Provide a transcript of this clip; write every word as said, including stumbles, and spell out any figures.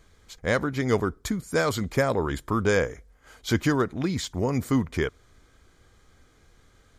averaging over two thousand calories per day. Secure at least one food kit.